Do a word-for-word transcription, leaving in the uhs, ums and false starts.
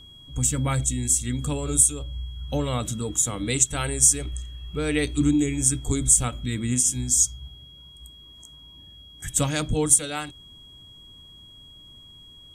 Paşabahçe'nin slim kavanozu on altı doksan beş tanesi. Böyle ürünlerinizi koyup saklayabilirsiniz. Kütahya porselen